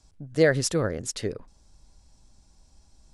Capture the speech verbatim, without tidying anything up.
They're historians, too.